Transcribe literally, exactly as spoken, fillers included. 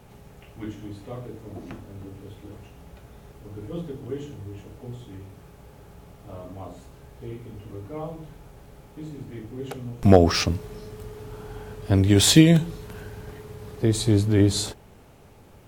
which we started from the first lecture. But the first equation, which of course we uh, must take into account, this is the equation of motion. And you see, this is this